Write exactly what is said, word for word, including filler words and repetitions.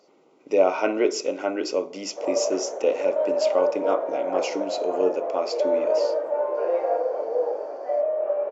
There are hundreds and hundreds of these places that have been sprouting up like mushrooms over the past two years.